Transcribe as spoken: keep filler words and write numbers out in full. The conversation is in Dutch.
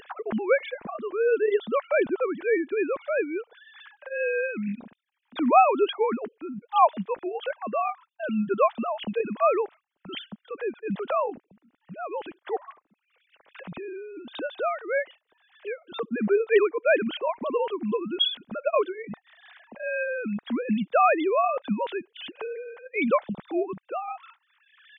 Ze wouden dus gewoon op de avond ervoor, zeg maar daar. En de dag daarna was meteen de bruiloft. Dus dat heeft in totaal, ja, was ik toch, denk je, zes dagen weg. Ja, dus dat neemt redelijk wat tijd in beslag, maar dat was ook omdat het dus met de auto ging. Uh, toen we in Italië waren, toen was ik uh, één dag van tevoren daar.